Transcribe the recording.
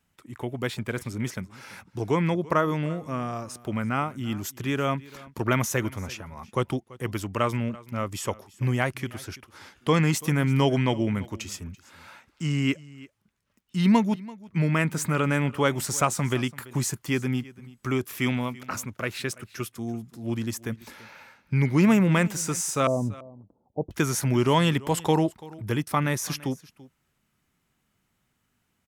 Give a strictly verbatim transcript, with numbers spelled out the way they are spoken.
и колко беше интересно замислено. Благой много правилно а, спомена и илюстрира проблема с егото на Шямалан, което е безобразно а, високо, но и ай кю-то също. Той наистина е много-много умен кучисин. И има го момента с нараненото его, с аз съм велик, кои са тия да ми плюят филма, аз направих шесто чувство, луди ли сте. Но го има и момента с а, опита за самоирония или по-скоро дали това не е също